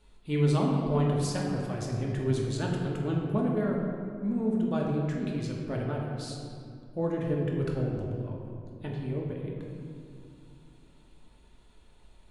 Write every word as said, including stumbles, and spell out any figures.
He was on the point of sacrificing him to his resentment when Guinevere, moved by the entreaties of Britomarus, ordered him to withhold the blow, and he obeyed.